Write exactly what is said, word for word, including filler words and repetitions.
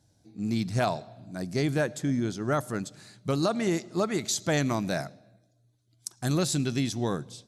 need help. And I gave that to you as a reference, but let me, let me expand on that. And listen to these words.